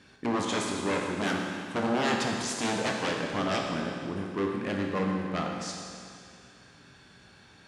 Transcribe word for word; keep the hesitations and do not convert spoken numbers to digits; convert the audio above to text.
It was just as well for them, for the mere attempt to stand upright upon our planet would have broken every bone in their bodies.